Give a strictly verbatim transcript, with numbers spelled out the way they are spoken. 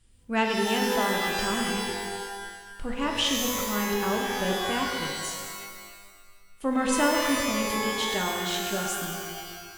Raggedy Ann thought at the time, perhaps she had climbed out of bed backwards. For Marcella complained to each doll as she dressed them.